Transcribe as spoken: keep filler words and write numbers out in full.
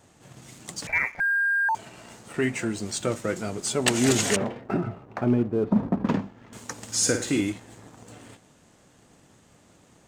creatures and stuff right now, but several years ago I made this settee